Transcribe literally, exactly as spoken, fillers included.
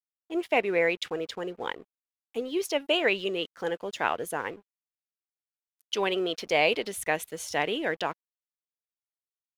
in February twenty twenty-one and used a very unique clinical trial design. Joining me today to discuss this study are Doctor